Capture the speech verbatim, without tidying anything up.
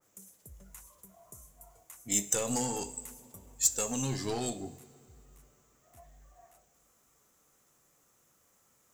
E tamo, estamos no jogo.